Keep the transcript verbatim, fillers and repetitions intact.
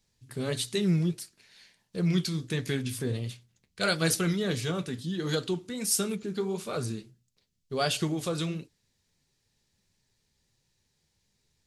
Picante, tem muito. É muito tempero diferente. Cara, mas pra minha janta aqui, eu já tô pensando o que que eu vou fazer. Eu acho que eu vou fazer um.